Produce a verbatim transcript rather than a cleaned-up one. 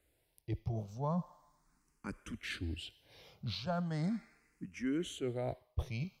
et pourvoit à toute chose. Jamais Dieu sera pris